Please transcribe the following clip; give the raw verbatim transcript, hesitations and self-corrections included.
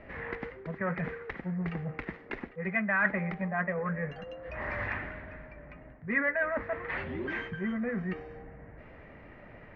okay okay എടുക്കാൻ data എടുക്കാൻ data already എടുക്കാം വ്യൂ വേണ്ട എവിടെ സ്ഥലം വ്യൂ വേണ്ട വ്യൂ